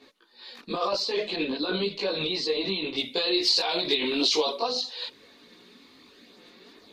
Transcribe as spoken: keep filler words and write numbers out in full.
Ma ɣas akken lamikal n Yizzayriyen di Paris tesɛa idrimen s waṭas,